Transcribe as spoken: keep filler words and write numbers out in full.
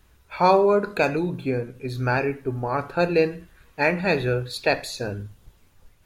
Howard Kaloogian is married to Martha Lynn and has a stepson.